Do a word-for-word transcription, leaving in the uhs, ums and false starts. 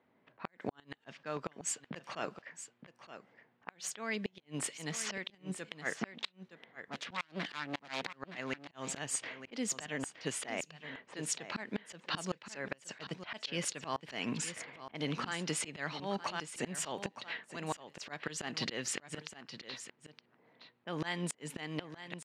Part one of Gogol's The Cloak. The Cloak. Our story begins in a certain department, which one our narrator Riley tells us it is better not to say, since departments of public service are the touchiest of all things, and inclined to see their whole class insulted when one of its representatives is attacked. The lens is then